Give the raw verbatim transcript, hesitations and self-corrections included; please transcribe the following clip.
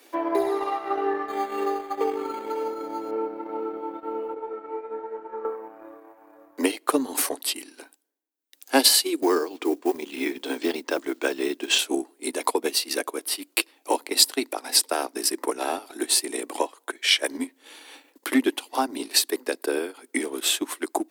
Mais comment font-ils? À SeaWorld, au beau milieu d'un véritable ballet de sauts et d'acrobaties aquatiques, orchestré par la star des épaulards, le célèbre orque Shamu, plus de trois mille spectateurs eurent le souffle coupé.